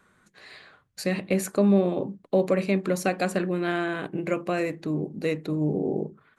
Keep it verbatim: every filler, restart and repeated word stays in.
O sea, es como, o por ejemplo, sacas alguna ropa de tu, de tu,